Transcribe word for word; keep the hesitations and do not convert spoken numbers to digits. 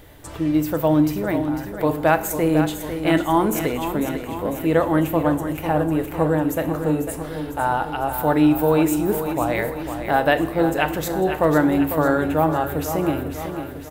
Opportunities for volunteering, both backstage and on stage for young people. Theatre Orangeville runs an academy of programs that includes uh, a forty voice youth choir, uh, that includes after school programming for drama, for singing.